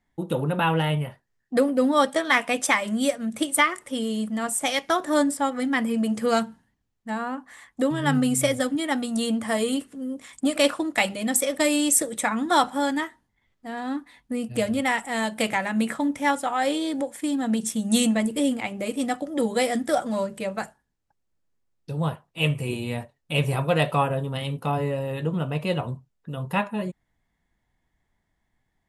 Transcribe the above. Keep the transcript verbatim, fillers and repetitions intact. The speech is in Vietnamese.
Vũ trụ nó bao la nha. Đúng đúng rồi, tức là cái trải nghiệm thị giác thì nó sẽ tốt hơn so với màn hình bình thường. Đó, đúng là mình sẽ Ừm, giống như là mình nhìn thấy những cái khung cảnh đấy nó sẽ gây sự choáng ngợp hơn á. Đó, vì kiểu như ừm, là à, kể cả là mình không theo dõi bộ phim mà mình chỉ nhìn vào những cái hình ảnh đấy thì nó cũng đủ gây ấn tượng rồi kiểu vậy. đúng rồi, em thì em thì không có ra coi đâu, nhưng mà em coi ờ, đúng là mấy cái đoạn đoạn cắt á,